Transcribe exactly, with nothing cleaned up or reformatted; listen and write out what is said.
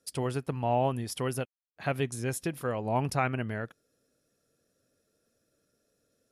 stores at the mall and these stores that have existed for a long time in America.